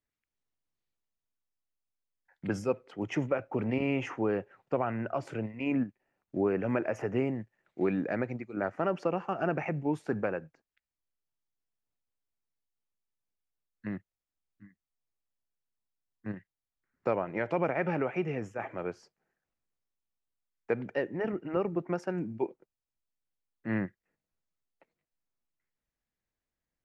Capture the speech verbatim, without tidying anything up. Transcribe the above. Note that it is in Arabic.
بالظبط، وتشوف بقى الكورنيش و- وطبعا قصر النيل واللي هم الاسدين والاماكن دي كلها. فانا بصراحه انا بحب وسط البلد. مم. مم. مم. طبعا يعتبر عيبها الوحيد هي الزحمه بس. طب آه، نر- نربط مثلا ب... مم.